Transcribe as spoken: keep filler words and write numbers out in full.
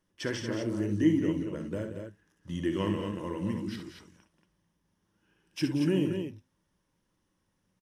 چشم هر زنده ای را می‌بندد، دیدگان آنها را می‌گشایند. چگونه